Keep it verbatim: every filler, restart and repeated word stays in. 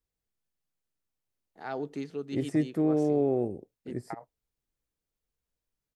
Ah, o título de E se ridículo assim tu. e E se, tal.